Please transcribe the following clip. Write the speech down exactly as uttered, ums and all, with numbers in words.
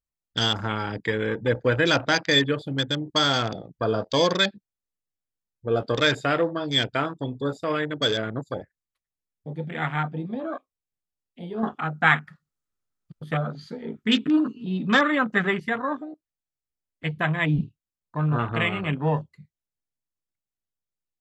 Ajá, que de- después del ataque ellos se meten para la torre, para la torre de Saruman y acaban con toda esa vaina para allá, ¿no fue? Porque, pri- ajá, primero ellos atacan. O sea, se- Pippin y Merry antes de irse a Rojo están ahí, con los tres en Ajá, el bosque.